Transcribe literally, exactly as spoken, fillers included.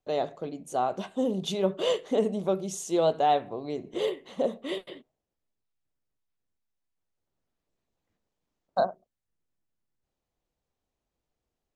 Sarei alcolizzata nel giro di pochissimo tempo, quindi.